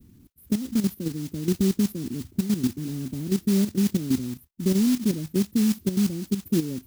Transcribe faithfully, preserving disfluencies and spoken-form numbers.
Start by saving thirty-three percent with time on our body care and candles. Then get a fifteen stem bunch of tulips